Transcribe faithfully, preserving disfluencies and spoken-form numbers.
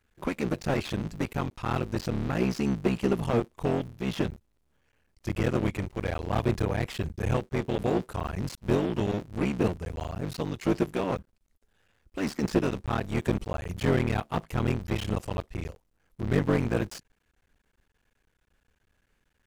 quick invitation to become part of this amazing beacon of hope called Vision. Together we can put our love into action to help people of all kinds build or rebuild their lives on the truth of God. Please consider the part you can play during our upcoming Vision-a-thon appeal, remembering that it's